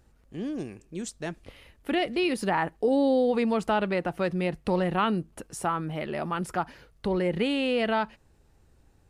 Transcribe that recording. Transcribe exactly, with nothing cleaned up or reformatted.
Mm, just det. För det, det är ju sådär, åh, vi måste arbeta för ett mer tolerant samhälle och man ska tolerera